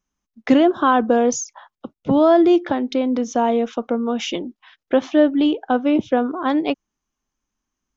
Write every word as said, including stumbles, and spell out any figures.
Grimm harbors a poorly contained desire for promotion, preferably away from unexploited